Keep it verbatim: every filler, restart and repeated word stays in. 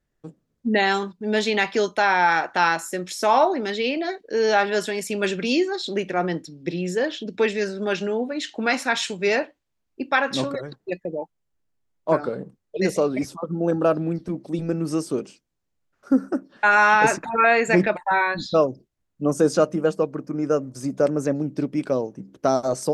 Não, imagina, aquilo está tá sempre sol, imagina, eh, às vezes vem assim umas brisas, literalmente brisas, depois vês umas nuvens, começa a chover e para de chover Ok, e acabou. ok. Pronto. Olha só, isso faz-me lembrar muito o clima nos Açores. Ah, Assim, pois é muito capaz. tropical. Não sei se já tiveste a oportunidade de visitar, mas é muito tropical. Tipo, está